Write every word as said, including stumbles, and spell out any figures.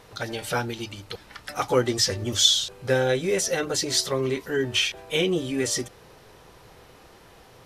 kanyang family dito. According sa news, the U S Embassy strongly urged any U S citizen